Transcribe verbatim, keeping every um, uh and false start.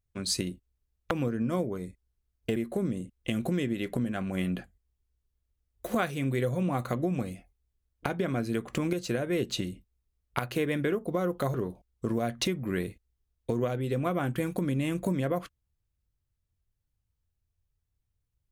nsi omuri Norway ebikumi enkumi ibiri ikumi na mwenda. Kuhahingwireho omwaka gumwe Abiy amazire kutunga ekirabo eki akebembera okubarukaho rwa Tigray olwabiremu abantu enkumi n'enkumi aba